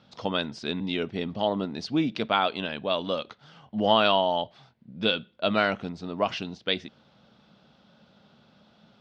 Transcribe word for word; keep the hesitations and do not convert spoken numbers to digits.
comments in the European Parliament this week about, you know, well, look, why are the Americans and the Russians basically